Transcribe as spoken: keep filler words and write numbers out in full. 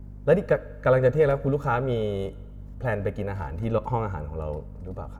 แล้วที่กำลังจะเที่ยงแล้วคุณลูกค้ามีแพลนไปกินอาหารที่ห้องอาหารของเราหรือเปล่าครับ